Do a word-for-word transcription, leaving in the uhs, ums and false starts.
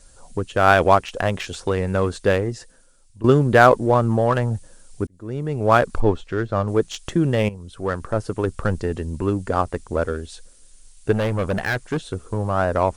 which I watched anxiously in those days, bloomed out one morning with gleaming white posters on which two names were impressively printed in blue Gothic letters, the name of an actress of whom I had often